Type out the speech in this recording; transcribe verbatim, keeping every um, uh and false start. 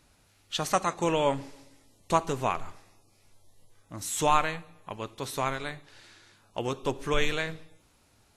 Și a stat acolo toată vara. În soare, a bătut tot soarele, au bătut tot ploile,